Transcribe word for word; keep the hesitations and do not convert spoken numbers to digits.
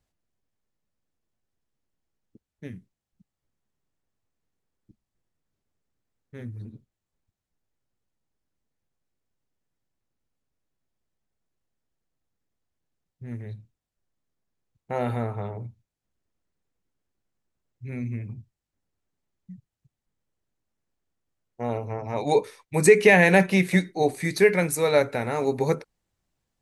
हम्म हम्म हम्म हम्म, हम्म। हाँ हाँ हाँ। हम्म हम्म। हाँ हाँ हाँ, वो मुझे क्या है ना कि फ्यू, वो फ्यूचर ट्रंक्स वाला था ना, वो बहुत